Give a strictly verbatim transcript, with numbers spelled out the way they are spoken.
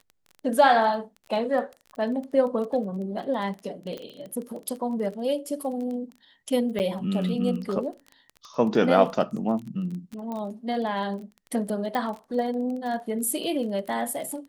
Thực ra là cái việc cái mục tiêu cuối cùng của mình vẫn là kiểu để phục vụ cho công việc ấy chứ không thiên về học thuật Ừm, hay nghiên ừm, cứu không, ấy. không tuyển về học Nên thuật đúng không? Ừm, đúng rồi, nên là thường thường người ta học lên à, tiến sĩ thì người ta sẽ xác